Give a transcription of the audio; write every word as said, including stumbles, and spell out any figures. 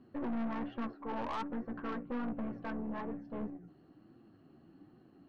The International School offers a curriculum based on the United States.